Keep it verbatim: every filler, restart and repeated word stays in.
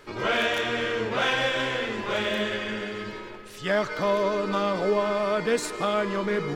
Ouais, ouais, ouais. Fier comme un roi d'Espagne, on met